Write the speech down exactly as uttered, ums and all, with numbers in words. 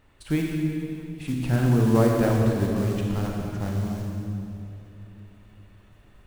Sweet, if you can, we'll ride down to the Grange Park and try and